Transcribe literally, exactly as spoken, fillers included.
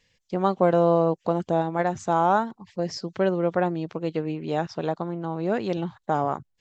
Yo me acuerdo cuando estaba embarazada, fue súper duro para mí porque yo vivía sola con mi novio y él no estaba.